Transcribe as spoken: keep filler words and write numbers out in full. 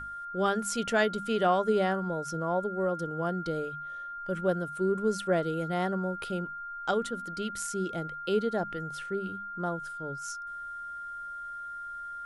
Once he tried to feed all the animals in all the world in one day, but when the food was ready, an animal came out of the deep sea and ate it up in three mouthfuls.